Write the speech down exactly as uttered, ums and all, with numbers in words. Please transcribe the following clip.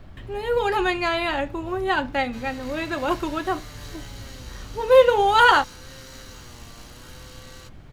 แล้วกูทำยังไงอ่ะกูก็ไม่อยากแต่งกันนะเว้ยแต่ว่ากูก็ทำกูไม่รู้อ่ะ